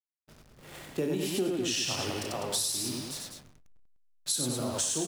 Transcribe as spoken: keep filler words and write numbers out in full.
der nicht nur gescheit aussieht, sondern auch so